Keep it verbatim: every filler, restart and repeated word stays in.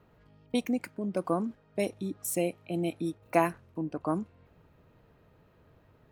picnic punto com, P I C N I K punto com,